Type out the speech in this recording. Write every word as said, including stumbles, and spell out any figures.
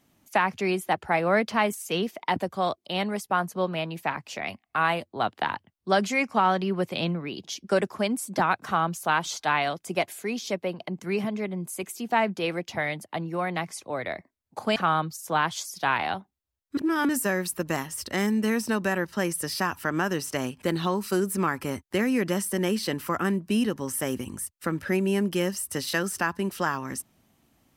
Factories that prioritize safe, ethical, and responsible manufacturing. I love that. Luxury quality within reach. Go to quince.com slash style to get free shipping and three sixty-five day returns on your next order. Quince.com slash style. Mom deserves the best, and there's no better place to shop for Mother's Day than Whole Foods Market. They're your destination for unbeatable savings, from premium gifts to show-stopping flowers.